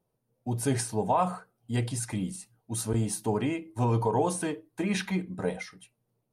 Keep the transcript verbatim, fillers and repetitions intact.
У цих словах, як і скрізь у своїй історії, великороси трішки брешуть